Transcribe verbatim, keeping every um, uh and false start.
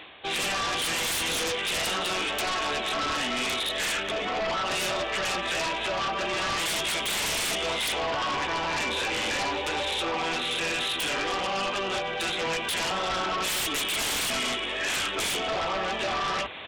Sister overlooked as my tongue.